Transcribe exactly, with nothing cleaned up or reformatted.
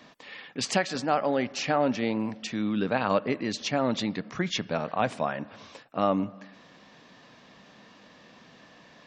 This text is not only challenging to live out, it is challenging to preach about, I find. Um,